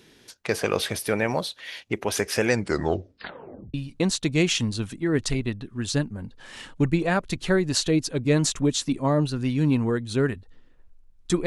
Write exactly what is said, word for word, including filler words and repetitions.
que se los gestionemos y pues excelente, ¿no? The instigations of irritated resentment would be apt to carry the states against which the arms of the Union were exerted